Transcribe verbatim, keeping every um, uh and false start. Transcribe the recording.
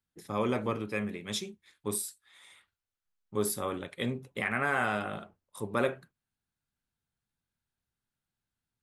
فهقول لك برضو تعمل ايه. ماشي، بص. بص هقول لك انت، يعني انا خد بالك.